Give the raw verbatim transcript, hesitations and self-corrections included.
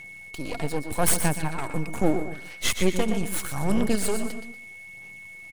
die, also Prostata und Co. Stellt denn die Frauen gesund?